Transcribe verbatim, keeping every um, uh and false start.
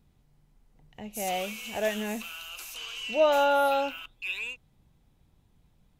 Okay, I don't know. Whoa!